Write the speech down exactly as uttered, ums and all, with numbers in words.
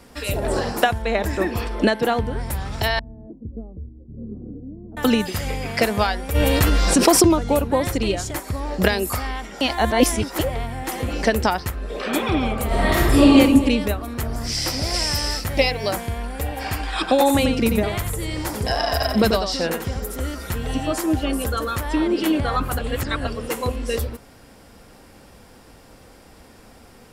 Está perto. Natural de? Apelido. Uh, Carvalho. Se fosse uma cor, qual seria? Branco. A Daisy? Cantar. Hum. Mulher incrível. Pérola. Um homem incrível. Uh, Badocha. Se fosse um gênio da lâmpada, se um gênio da lâmpada aparecerá para você, qual desejo?